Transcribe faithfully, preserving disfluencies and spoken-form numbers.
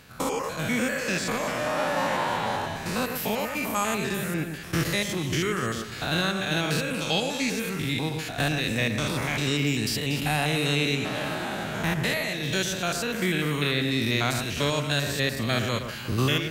forty-five different potential jurors, and, I'm, and I was looking at all these different people, and then the lady, the same lady. And then just I said to everybody, I said, job, and I said to myself,